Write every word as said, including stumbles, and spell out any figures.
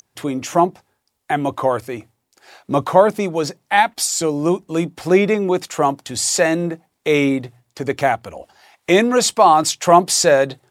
between Trump and McCarthy. McCarthy was absolutely pleading with Trump to send aid to the Capitol. In response, Trump said,